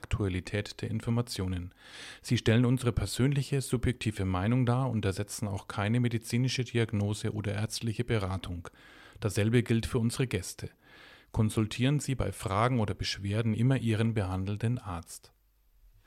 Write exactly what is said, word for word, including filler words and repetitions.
Aktualität der Informationen. Sie stellen unsere persönliche, subjektive Meinung dar und ersetzen auch keine medizinische Diagnose oder ärztliche Beratung. Dasselbe gilt für unsere Gäste. Konsultieren Sie bei Fragen oder Beschwerden immer Ihren behandelnden Arzt.